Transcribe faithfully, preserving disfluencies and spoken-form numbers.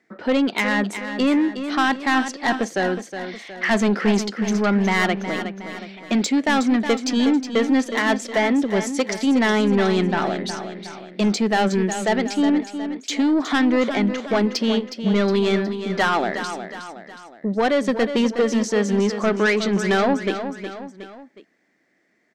Putting ads in podcast episodes has increased dramatically. In two thousand fifteen, business ad spend was sixty-nine million dollars. In two thousand seventeen, two hundred twenty million dollars. What is it that these businesses and these corporations know? They,